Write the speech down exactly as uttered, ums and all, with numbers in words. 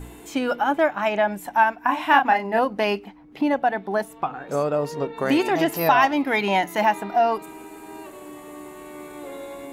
To other items, um, I have my No Bake Peanut Butter Bliss Bars. Oh, those look great. These are Thank just you. five ingredients. It has some oats,